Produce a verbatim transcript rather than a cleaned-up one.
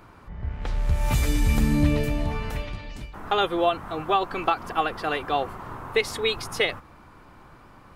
Hello everyone and welcome back to Alex Elliott Golf. This week's tip: